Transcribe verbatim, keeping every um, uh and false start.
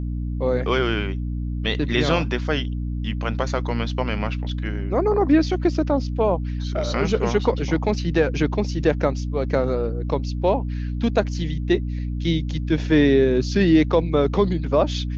Ouais, Oui, oui, oui. Mais c'est les gens, bien. des fois, ils, ils prennent pas ça comme un sport, mais moi, je pense que Non, non, non, bien sûr que c'est un sport. c'est c'est Euh, un je, je, sport, c'est co- un je sport. considère, je considère comme, spo- comme, euh, comme sport toute activité qui, qui te fait euh, suer comme, euh, comme une vache.